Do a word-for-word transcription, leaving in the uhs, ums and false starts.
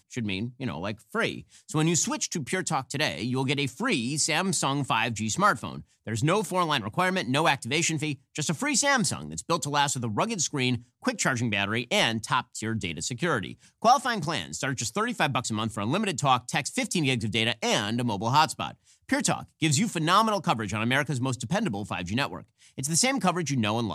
should mean, you know, like free. So when you switch to Pure Talk today, you'll get a free Samsung five G smartphone. There's no four-line requirement, no activation fee, just a free Samsung that's built to last with a rugged screen, quick charging battery, and top-tier data security. Qualifying plans start at just thirty-five bucks a month for unlimited talk, text, fifteen gigs of data, and a mobile hotspot. Pure Talk gives you phenomenal coverage on America's most dependable five G network. It's the same coverage you know and love.